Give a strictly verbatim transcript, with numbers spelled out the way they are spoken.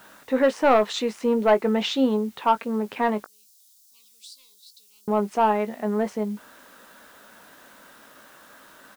To herself she seemed like a machine, talking mechanically, while her soul stood on one side and listened.